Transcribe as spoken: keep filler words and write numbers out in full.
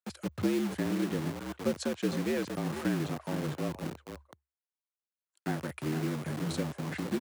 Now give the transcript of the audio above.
a plain family dinner, but such as it is, our friends are always welcome. I reckon you know that yourself, Washington.